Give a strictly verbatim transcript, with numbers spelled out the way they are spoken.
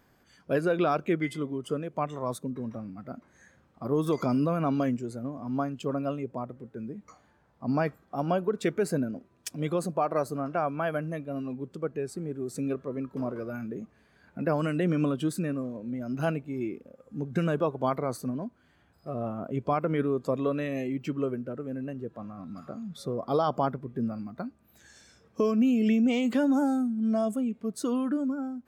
వైజాగ్లో ఆర్కే బీచ్లో కూర్చొని పాటలు రాసుకుంటూ ఉంటాను అనమాట. ఆ రోజు ఒక అందమైన అమ్మాయిని చూశాను. అమ్మాయిని చూడగానే ఈ పాట పుట్టింది. అమ్మాయి అమ్మాయికి కూడా చెప్పేసాను నేను, మీకోసం పాట రాస్తున్నాను అంటే, ఆ అమ్మాయి వెంటనే నన్ను గుర్తుపట్టేసి, మీరు సింగర్ ప్రవీణ్ కుమార్ కదా అండి అంటే, అవునండి, మిమ్మల్ని చూసి నేను మీ అందానికి ముగ్ధుడినైపోయి ఒక పాట రాస్తున్నాను, ఈ పాట మీరు త్వరలోనే యూట్యూబ్లో వింటారు, వినండి అని చెప్పాను అనమాట. సో అలా ఆ పాట పుట్టిందనమాట. ఓ నీలి మేఘమా నా వైపు చూడుమా,